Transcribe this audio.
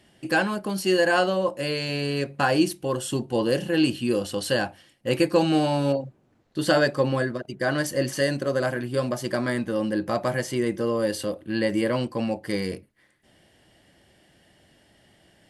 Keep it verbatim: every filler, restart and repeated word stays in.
El Vaticano es considerado eh, país por su poder religioso, o sea, es que como tú sabes, como el Vaticano es el centro de la religión básicamente, donde el Papa reside y todo eso, le dieron como que